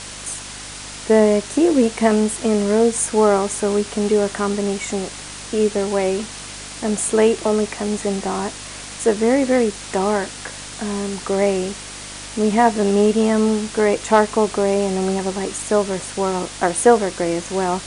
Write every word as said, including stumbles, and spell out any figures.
The kiwi comes in rose swirl, so we can do a combination either way. Um, slate only comes in dot. It's a very, very dark um, gray. We have a medium gray, charcoal gray, and then we have a light silver swirl, or silver gray as well.